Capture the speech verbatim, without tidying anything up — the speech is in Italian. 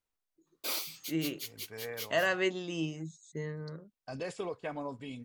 Sì, È vero. era bellissimo. Adesso lo chiamano Vin